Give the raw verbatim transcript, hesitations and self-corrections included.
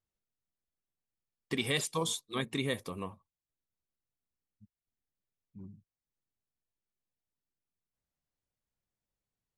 Trigestos, no es trigestos, no. Mm.